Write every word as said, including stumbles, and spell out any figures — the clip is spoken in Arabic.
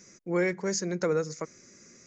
وكويس ان انت بدات تفكر